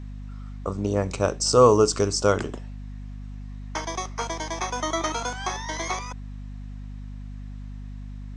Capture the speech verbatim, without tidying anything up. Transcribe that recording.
of Nyan Cat. So let's get it started.